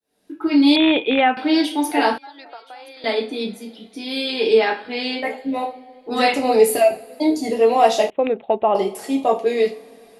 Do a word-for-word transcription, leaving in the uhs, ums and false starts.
Je connais, et après, je pense qu'à la fin, le papa, il a été exécuté, et après. Exactement. Ouais. Exactement, mais c'est un film qui vraiment à chaque fois me prend par les tripes un peu.